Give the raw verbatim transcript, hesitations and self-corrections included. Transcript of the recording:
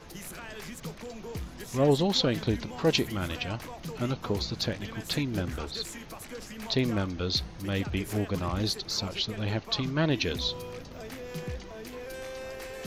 Roles also include the project manager and of course the technical team members. Team members may be organised such that they have team managers.